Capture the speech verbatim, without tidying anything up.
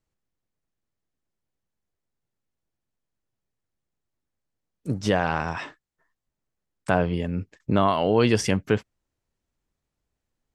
Ya, está bien. No, uy, yo siempre